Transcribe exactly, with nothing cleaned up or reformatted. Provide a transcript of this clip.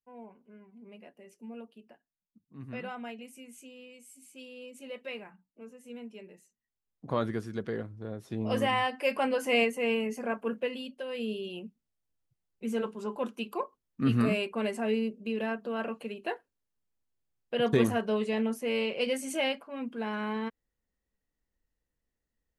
Oh, mm, mi gata es como loquita. Pero Ujú. a Miley sí, sí, sí, sí, sí le pega. No sé si me entiendes. ¿Cómo así que sí le pega? O sea, O sin... sea, que cuando se, se, se rapó el pelito y, y se lo puso cortico y Ujú. que con esa vi- vibra toda rockerita. Pero Sí. pues a Doja no sé, ella sí se ve como en plan